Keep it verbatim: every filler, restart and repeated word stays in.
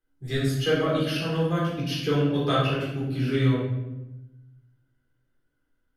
Więc trzeba ich szanować i czcią otaczać, póki żyją.